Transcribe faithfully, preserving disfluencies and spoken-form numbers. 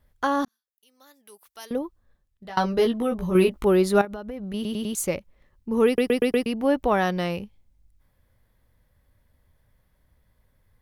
আহ! ইমান দুখ পালো। ডাম্বেলবোৰ ভৰিত পৰি যোৱাৰ বাবে বিষাইছে। ভৰি দিবই পৰা নাই।